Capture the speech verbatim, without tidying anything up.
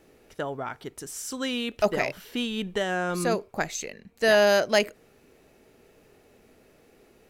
They'll rock it to sleep. Okay. They'll feed them. So, question. The, yeah. like,